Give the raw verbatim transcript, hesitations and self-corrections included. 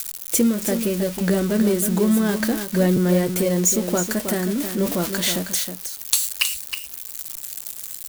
Timothy akega kugamba amezi g'omwaka ganyuma yateranisa okwa kataano n'okwa kashatu.